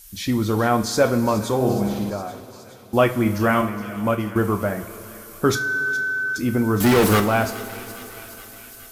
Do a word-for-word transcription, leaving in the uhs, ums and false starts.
She was around seven months old when she died, likely drowning in a muddy riverbank. Her even revealed her last